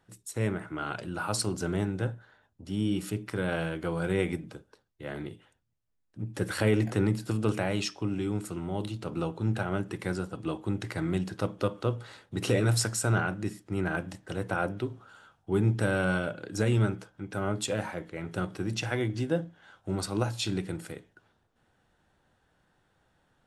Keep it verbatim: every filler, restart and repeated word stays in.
تتسامح مع اللي حصل زمان ده. دي فكرة جوهرية جدا يعني. انت تتخيل انت ان انت تفضل تعيش كل يوم في الماضي، طب لو كنت عملت كذا، طب لو كنت كملت، طب طب طب بتلاقي نفسك سنة عدت، اتنين عدت، تلاتة عدوا، وانت زي ما انت انت ما عملتش اي حاجة. يعني انت ما ابتديتش حاجة جديدة وما صلحتش اللي كان فات.